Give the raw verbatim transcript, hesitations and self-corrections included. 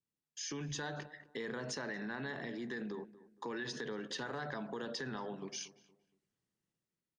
Zuntzak erratzaren lana egiten du, kolesterol txarra kanporatzen lagunduz.